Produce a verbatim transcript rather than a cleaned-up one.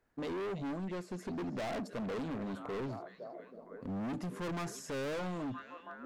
meio ruim de acessibilidade também, algumas coisas. Muita informação,